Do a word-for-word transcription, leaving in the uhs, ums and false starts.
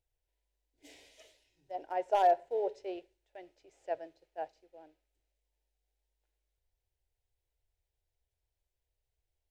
Then Isaiah forty, twenty-seven to thirty-one.